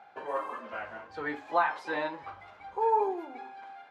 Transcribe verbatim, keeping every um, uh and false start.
Work in the background. So he flaps in. Woo!